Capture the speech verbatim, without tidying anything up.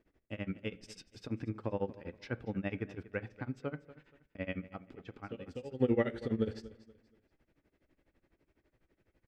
Um, it's something called uh, triple negative breast cancer, um, which apparently so, so it only works on this.